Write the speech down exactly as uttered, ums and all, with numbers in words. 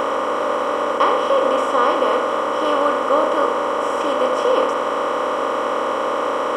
and he decided he would go to see the chiefs.